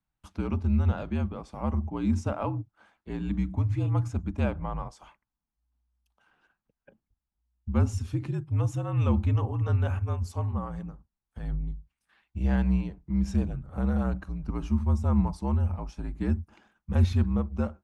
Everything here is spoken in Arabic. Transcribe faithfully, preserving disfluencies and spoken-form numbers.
اختيارات إن أنا أبيع بأسعار كويسة أو اللي بيكون فيها المكسب بتاعي بمعنى أصح. بس فكرة مثلًا لو جينا قُلنا إن إحنا نصنّع هنا، فاهمني؟ يعني مثالًا أنا كنت باشوف مثلًا مصانع أو شركات ماشية بمبدأ